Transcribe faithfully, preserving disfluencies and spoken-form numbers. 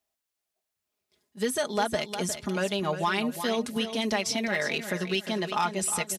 Visit Lubbock is promoting a wine-filled weekend itinerary for the weekend of August sixth